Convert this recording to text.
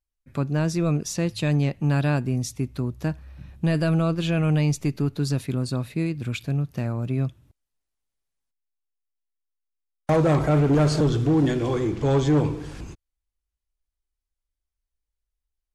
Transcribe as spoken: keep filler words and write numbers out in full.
pod nazivom Sećanje na rad instituta, nedavno održano na Institutu za filozofiju i društvenu teoriju. Da vam kažem, ja sam zbunjen ovim pozivom.